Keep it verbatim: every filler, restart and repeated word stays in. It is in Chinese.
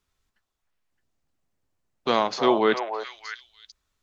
对啊，所以我也